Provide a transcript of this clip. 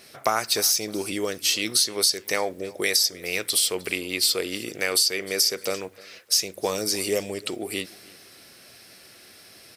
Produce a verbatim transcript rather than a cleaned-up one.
parte assim do Rio Antigo, se você tem algum conhecimento sobre isso aí, né? Eu sei, mesmo você estando cinco anos, e Rio é muito o Rio